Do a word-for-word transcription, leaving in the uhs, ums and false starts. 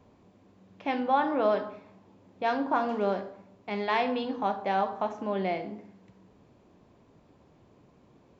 Camborne Road Yung Kuang Road and Lai Ming Hotel Cosmoland